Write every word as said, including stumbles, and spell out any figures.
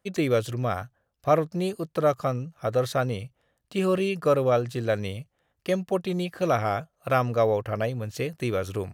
बे दैबाज्रुमा भारतनि उत्तराखंड हादरसानि टिहरी गढ़वाल जिल्लानि केम्पटीनि खोलाहा राम गावआव थानाय मोनसे दैबाज्रुम।